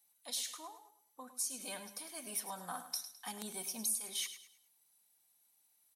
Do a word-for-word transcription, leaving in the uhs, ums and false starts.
Acku ur ttidirent ara di twennaḍt, anida timsal acku.